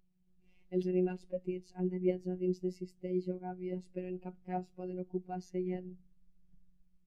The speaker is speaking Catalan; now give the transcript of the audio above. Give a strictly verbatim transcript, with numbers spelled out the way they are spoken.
Els animals petits han de viatjar dins de cistells o gàbies, però en cap cas poden ocupar seient.